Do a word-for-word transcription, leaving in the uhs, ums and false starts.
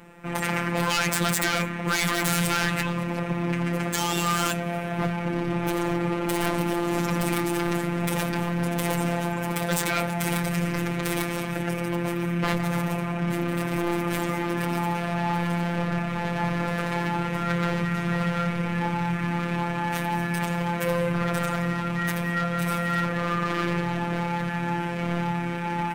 Alright, let's go. Bring her back. Come on. Let's go.